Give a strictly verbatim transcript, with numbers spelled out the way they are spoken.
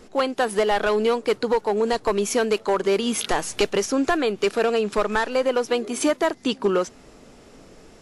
cuentas de la reunión que tuvo con una comisión de corderistas que presuntamente fueron a informarle de los veintisiete artículos